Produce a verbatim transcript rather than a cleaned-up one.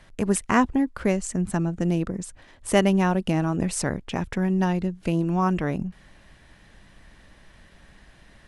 It was Abner, Chris, and some of the neighbors, setting out again on their search after a night of vain wandering.